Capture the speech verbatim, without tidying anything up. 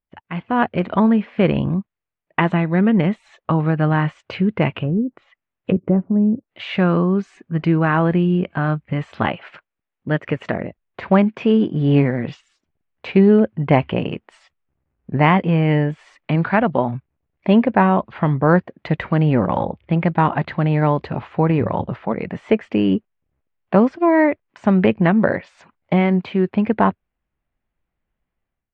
I thought it only fitting, as I reminisce over the last two decades, it definitely shows the duality of this life. Let's get started. twenty years, two decades. That is incredible. Think about from birth to twenty-year-old. Think about a twenty-year-old to a forty-year-old, a forty to sixty. Those are some big numbers. And to think about